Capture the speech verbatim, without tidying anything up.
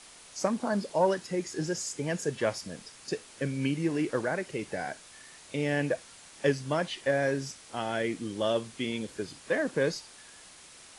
sometimes all it takes is a stance adjustment to immediately eradicate that. And as much as I love being a physical therapist,